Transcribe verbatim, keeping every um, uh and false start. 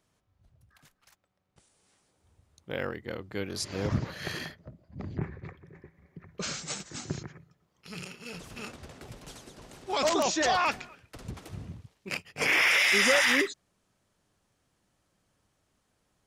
There we go. Good as new. What oh, the shit. fuck? Is that you?